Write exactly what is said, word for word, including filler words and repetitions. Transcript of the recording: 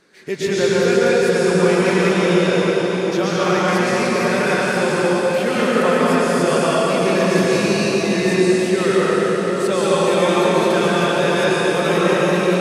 It should have been the way that John purifies himself, even as he is pure. So